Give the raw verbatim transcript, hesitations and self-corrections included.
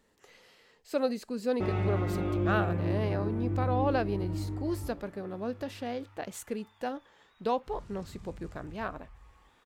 Sono discussioni che durano settimane, eh, e ogni parola viene discussa perché una volta scelta e scritta, dopo non si può più cambiare.